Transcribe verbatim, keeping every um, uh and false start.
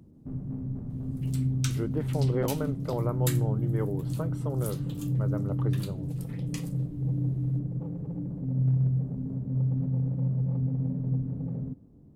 Je défendrai en même temps l'amendement numéro cinq cent neuf, Madame la présidente.